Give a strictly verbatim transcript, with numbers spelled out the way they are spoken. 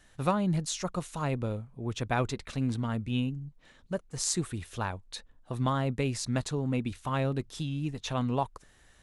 Thine had struck a fibre, which about it clings my being. Let the Sufi flout of my base metal may be filed a key that shall unlock